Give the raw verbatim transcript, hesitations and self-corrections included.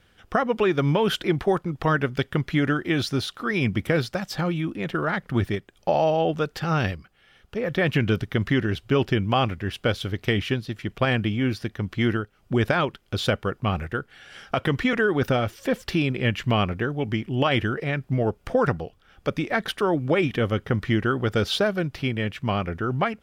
Probably the most important part of the computer is the screen, because that's how you interact with it all the time. Pay attention to the computer's built-in monitor specifications if you plan to use the computer without a separate monitor. A computer with a fifteen inch monitor will be lighter and more portable, but the extra weight of a computer with a seventeen inch monitor might